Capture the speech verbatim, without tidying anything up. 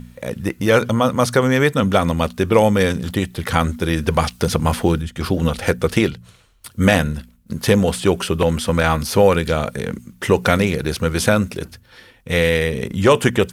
Det, ja, man, man ska vara medveten ibland om att det är bra med lite ytterkanter i debatten så att man får diskussioner att hetta till. Men sen måste ju också de som är ansvariga eh, plocka ner det som är väsentligt. Eh, jag tycker att